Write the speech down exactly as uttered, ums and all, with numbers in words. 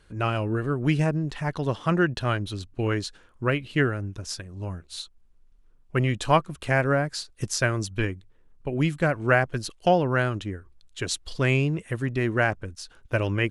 Nile River we hadn't tackled a hundred times as boys right here on the Saint Lawrence. When you talk of cataracts, it sounds big, but we've got rapids all around here, just plain everyday rapids that'll make